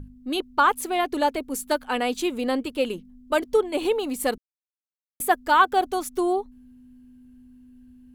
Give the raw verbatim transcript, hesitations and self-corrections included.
मी पाच वेळा तुला ते पुस्तक आणायची विनंती केली, पण तू नेहमी विसरतोस. असं का करतोस तू?